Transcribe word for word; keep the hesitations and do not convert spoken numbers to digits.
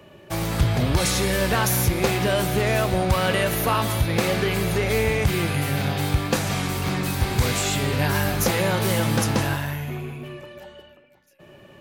What should I say to them? What if I'm failing them? What should I tell them tonight?